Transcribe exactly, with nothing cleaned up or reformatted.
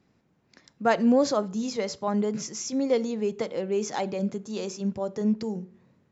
but most of these respondents similarly rated a race identity as important too